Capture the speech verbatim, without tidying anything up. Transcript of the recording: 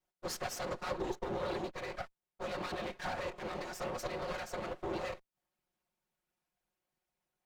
उसका सब काबू उसको मोरल ही करेगा। उलमा ने लिखा है, इमाम हसन बसरी वगैरह सब मनकूल है,